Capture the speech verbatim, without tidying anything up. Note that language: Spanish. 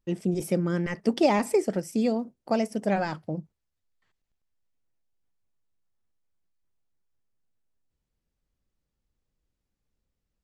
el fin de semana. ¿Tú qué haces, Rocío? ¿Cuál es tu trabajo?